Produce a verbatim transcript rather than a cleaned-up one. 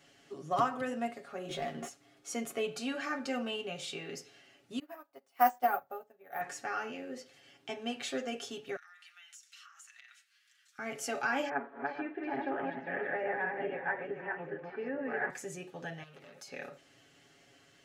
logarithmic equations, since they do have domain issues, you have to test out both of your x values and make sure they keep your arguments positive. All right, so I have two potential answers. Right? I have either x is equal to two or x is equal to negative two.